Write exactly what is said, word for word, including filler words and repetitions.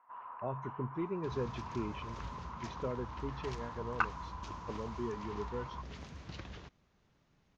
After completing his education, he started teaching economics at Columbia University.